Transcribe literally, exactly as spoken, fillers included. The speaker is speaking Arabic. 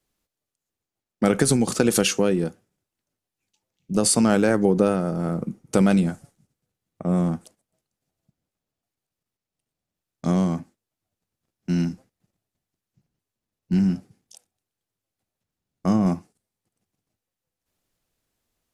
مراكزهم مختلفة شوية. ده صانع لعب وده تمانية. اه. اه. امم. امم. اه.